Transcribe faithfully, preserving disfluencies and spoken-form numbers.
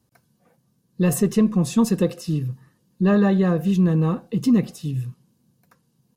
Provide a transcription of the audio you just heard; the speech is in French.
La septième conscience est active, l'Ālaya Vijñāna est inactive.